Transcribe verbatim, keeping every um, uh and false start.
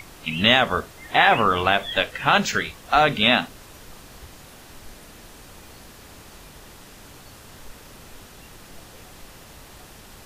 He never, ever left the country again.